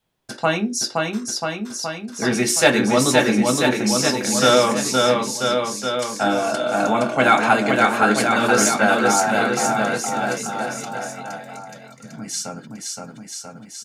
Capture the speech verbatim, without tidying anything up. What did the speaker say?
Planes, planes, planes, planes. There's a setting, one little thing, one little thing, one little thing. So, so, so, so. Uh, I want to point out how to get out. How to notice that. Notice that. My son, my son, my son, my son.